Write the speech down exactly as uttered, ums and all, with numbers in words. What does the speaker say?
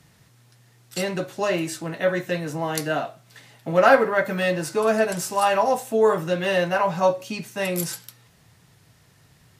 into place when everything is lined up. And what I would recommend is go ahead and slide all four of them in. That'll help keep things